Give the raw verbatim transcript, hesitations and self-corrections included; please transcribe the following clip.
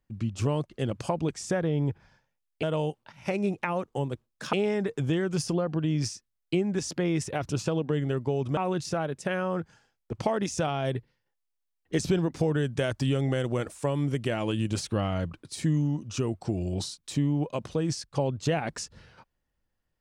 be drunk in a public setting, hanging out on the, and they're the celebrities in the space after celebrating their gold college side of town, the party side. It's been reported that the young man went from the gala you described to Joe Cool's to a place called Jack's.